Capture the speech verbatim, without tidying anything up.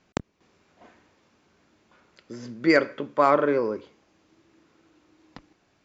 сбер тупорылый